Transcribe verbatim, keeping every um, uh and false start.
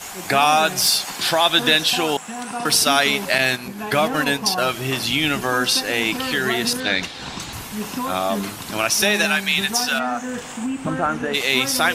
God's providential oversight and governance of his universe a curious thing. Um, and when I say that, I mean it's uh, sometimes a, a